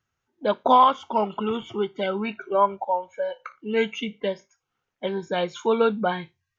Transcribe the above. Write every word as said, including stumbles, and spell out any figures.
The course concludes with a week-long confirmatory test exercise followed by